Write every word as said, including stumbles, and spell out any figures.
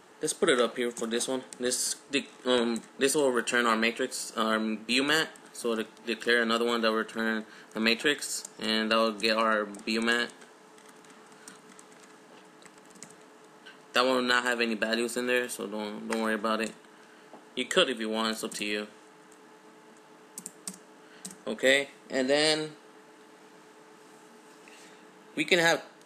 let's put it up here for this one. This the, um this will return our matrix, um BioMat. So to declare another one that will return a matrix, and that will get our BioMat. That will not have any values in there, so don't don't worry about it. You could if you want, it's up to you. Okay, and then we can have